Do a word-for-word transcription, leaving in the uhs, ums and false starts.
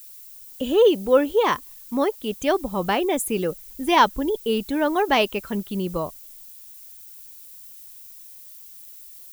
হেই বঢ়িয়া! মই কেতিয়াও ভবাই নাছিলো যে আপুনি এইটো ৰঙৰ বাইক এখন কিনিব।